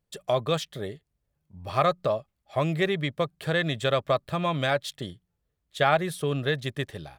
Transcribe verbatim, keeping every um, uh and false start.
ଅଗଷ୍ଟରେ ଭାରତ ହଙ୍ଗେରୀ ବିପକ୍ଷରେ ନିଜର ପ୍ରଥମ ମ୍ୟାଚ୍‌ଟି ଚାରି ଶୂନରେ ଜିତିଥିଲା ।